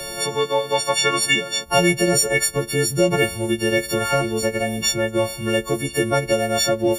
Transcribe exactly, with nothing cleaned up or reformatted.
Co do dostaw się rozwijać. Ale teraz eksport jest dobry, mówi dyrektor handlu zagranicznego Mlekowity Magdalena Szabłowska.